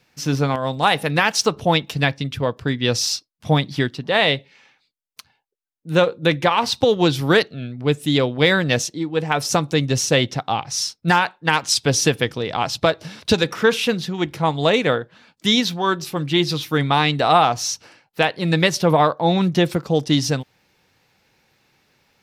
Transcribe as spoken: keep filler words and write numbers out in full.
in our own life. And that's the point connecting to our previous point here today. The, the gospel was written with the awareness it would have something to say to us, not, not specifically us, but to the Christians who would come later. These words from Jesus remind us that in the midst of our own difficulties and